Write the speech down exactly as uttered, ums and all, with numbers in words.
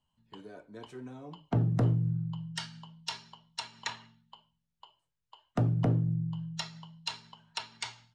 Hear that metronome?